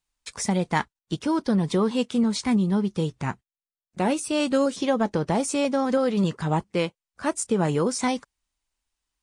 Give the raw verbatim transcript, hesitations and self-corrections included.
築された異教徒の城壁の下に伸びていた。大聖堂広場と大聖堂通りに代わって、かつては要塞